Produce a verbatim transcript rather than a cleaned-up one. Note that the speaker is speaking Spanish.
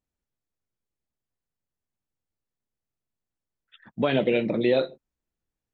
Bueno, pero en realidad